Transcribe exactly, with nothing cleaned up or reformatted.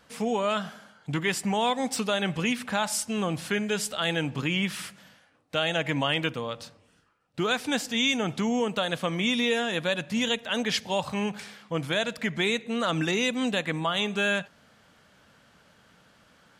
Vor, du gehst morgen zu deinem Briefkasten und findest einen Brief deiner Gemeinde dort. Du öffnest ihn und du und deine Familie, ihr werdet direkt angesprochen und werdet gebeten, am Leben der Gemeinde